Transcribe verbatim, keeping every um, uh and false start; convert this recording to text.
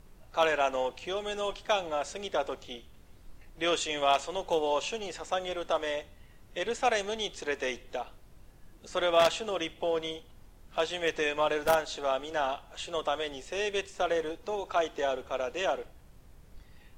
彼らの清めの期間が過ぎたとき、両親はその子を主に捧げるためエルサレムに連れて行った。それは主の律法に、初めて生まれる男子は皆主のために性別されると書いてあるからである。